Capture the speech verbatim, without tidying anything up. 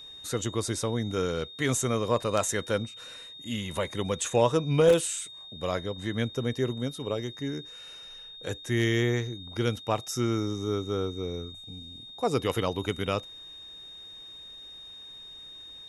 O Sérgio Conceição ainda pensa na derrota de há sete anos e vai querer uma desforra, mas o Braga, obviamente, também tem argumentos. O Braga que até grande parte, de, de, de, quase até ao final do campeonato,